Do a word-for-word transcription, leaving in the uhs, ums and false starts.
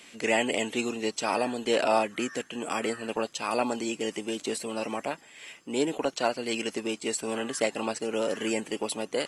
Grand entry గురించి చాలా మంది ఆ డి థర్టీన్ ఆడియన్స్ అందరూ కూడా చాలా మంది ఈగలైతే వెయిట్ చేస్తూ ఉన్నారన్నమాట. నేను కూడా చాలా చాలా ఈగలైతే వెయిట్ చేస్తూ ఉన్నానండి శేఖర్ మాస్టర్ రీ ఎంట్రీ కోసం అయితే.